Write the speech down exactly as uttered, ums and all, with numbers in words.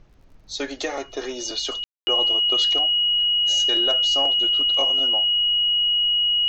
Ce qui caractérise surtout l'ordre toscan, c'est l'absence de tout ornement.